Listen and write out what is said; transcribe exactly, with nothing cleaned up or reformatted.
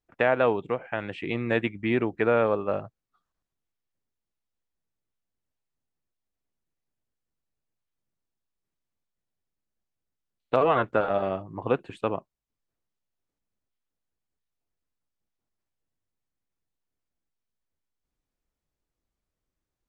تعلى وتروح ناشئين نادي كبير وكده ولا؟ طبعا انت ما غلطتش طبعا.